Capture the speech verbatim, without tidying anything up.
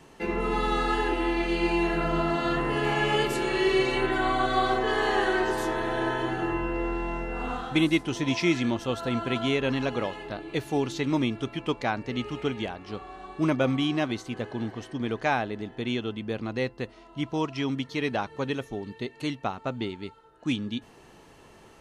Benedetto sedicesimo sosta in preghiera nella grotta. È forse il momento più toccante di tutto il viaggio. Una bambina, vestita con un costume locale del periodo di Bernadette, gli porge un bicchiere d'acqua della fonte che il Papa beve. Quindi